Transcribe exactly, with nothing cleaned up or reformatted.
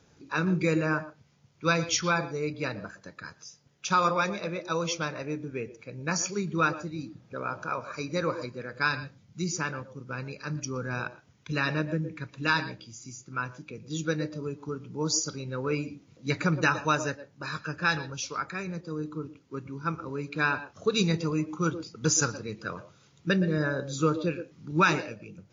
ئەم گەلە دوای چواردەیە گیان بەختەکات. چاوەڕوانی ئەبێ ئەوەشمان ئەبێ ببێت کە نەسڵی دواتری لەواقع و حەیدەر و حەیدەرەکان دیسانەوە قوربانی ئەم جۆرە پلانە بن کە پلانێکی سیستماتیکە دژ بە نەتەوەی کورد بۆ سڕینەوەی یەکەم داخوازە بە حەقەکان و مەشروعەکانی نەتەوەی کورد و دووهەم ئەوەی کە خودی نەتەوەی کورد بسڕدرێتەوە. من زۆرتر وای ئەبینم